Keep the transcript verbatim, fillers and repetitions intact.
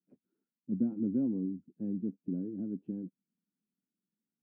about novellas and just, you know, have a chance